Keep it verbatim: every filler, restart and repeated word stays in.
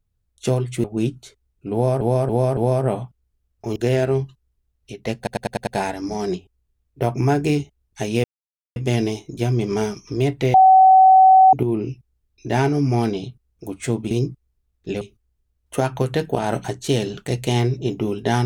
col cwi wic lworo lworo ogero i te kare moni dok magi aye bene jami ma mitte dul dano moni gucubing le cwako tekwaro acel keken i dul dano